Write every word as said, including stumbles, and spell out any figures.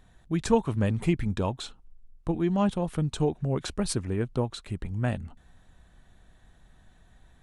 We talk of men keeping dogs, but we might often talk more expressively of dogs keeping men.